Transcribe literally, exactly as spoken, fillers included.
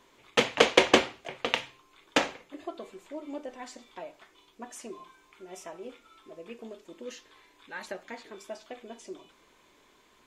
نحطه في الفور مده عشر دقائق ماكسيموم. نعس عليه ماذا بيكم ما تفوتوش العشر دقائق خمسطاش دقيقه ماكسيموم.